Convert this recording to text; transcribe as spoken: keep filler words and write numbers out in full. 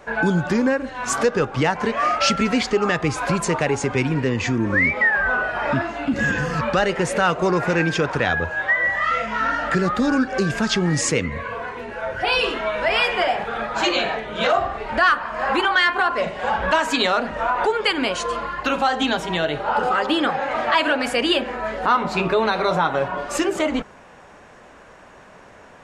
Un tânăr stă pe o piatră și privește lumea pestriță care se perindă în jurul lui. Pare că stă acolo fără nicio treabă. Călătorul îi face un semn. Hei, băiete! Cine? Eu? Da, vino mai aproape. Da, signor. Cum te numești? Trufaldino, signore. Trufaldino? Ai vreo meserie? Am și încă una grozavă. Sunt servitor.